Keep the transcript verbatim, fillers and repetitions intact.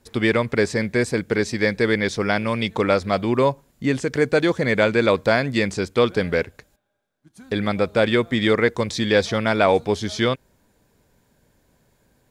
Estuvieron presentes el presidente venezolano Nicolás Maduro y el secretario general de la OTAN, Jens Stoltenberg. El mandatario pidió reconciliación a la oposición